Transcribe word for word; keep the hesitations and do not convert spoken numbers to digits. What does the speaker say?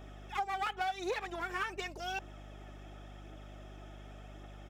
เอามาวัดเลยไอ้เหี้ยมันอยู่ข้างๆเตียงกู